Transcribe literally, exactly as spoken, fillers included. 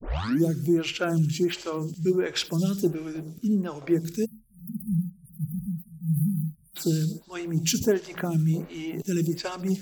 Jak wyjeżdżałem gdzieś, to były eksponaty, były inne obiekty z moimi czytelnikami i telewizami.